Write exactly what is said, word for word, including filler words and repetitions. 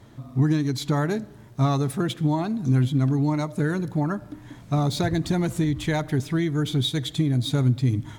We're going to get started. Uh, the first one, and there's number one up there in the corner, uh, Second Timothy chapter three, verses sixteen and seventeen.